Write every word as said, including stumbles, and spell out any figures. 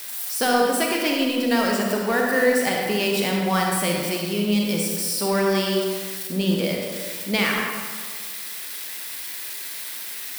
So the second thing you need to know is that the workers at V H M one say that the union is sorely needed. Now,